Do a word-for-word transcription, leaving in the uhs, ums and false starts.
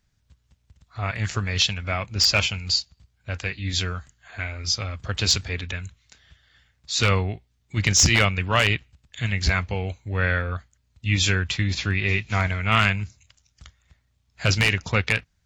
uh, information about the sessions that that user has uh, participated in. So we can see on the right an example where user two three eight nine zero nine has made a click at